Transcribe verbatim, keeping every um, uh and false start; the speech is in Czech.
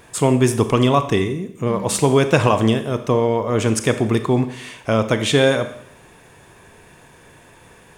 Slon bys doplnila ty. Oslovujete hlavně to ženské publikum, takže